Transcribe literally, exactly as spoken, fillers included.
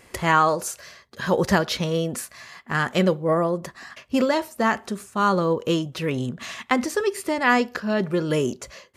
hotels, hotel chains uh, in the world. He left that to follow a dream. And to some extent, I could relate